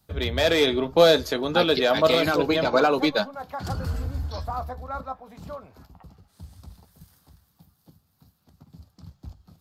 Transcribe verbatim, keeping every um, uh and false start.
El primero y el grupo del segundo aquí, lo llevamos. Aquí hay una lupita, pues la lupita. Una caja de suministros a asegurar la posición.